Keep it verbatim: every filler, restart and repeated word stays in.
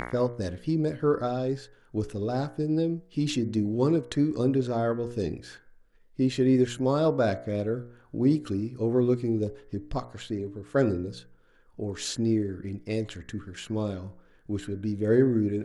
felt that if he met her eyes with a laugh in them, he should do one of two undesirable things. He should either smile back at her, weakly overlooking the hypocrisy of her friendliness, or sneer in answer to her smile, which would be very rude and